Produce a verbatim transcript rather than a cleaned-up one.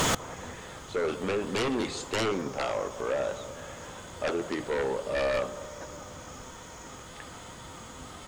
So it was mainly staying power for us. Other people uh,